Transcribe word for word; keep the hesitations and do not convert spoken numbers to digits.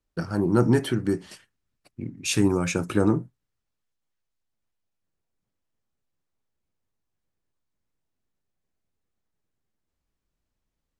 Ya hani ne, ne tür bir şeyin var şu an, planın?